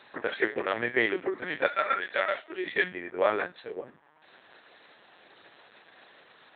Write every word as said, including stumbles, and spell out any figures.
explotació econòmica i l'oportunitat de realitzar l'exposició individual l'any següent.